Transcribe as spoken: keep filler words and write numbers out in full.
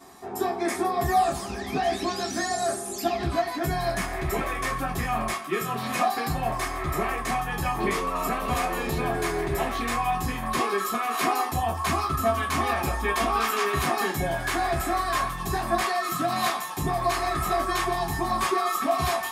Song is so rush, bass with the fearless, time to take a nap. When they get up here, you know she up in boss. Right on the donkey, stand by the shot. All she wanted to the turn time off. Coming here, that's your only lyric coming boss. That's her, that's her nature. Brother, let's doesn't want for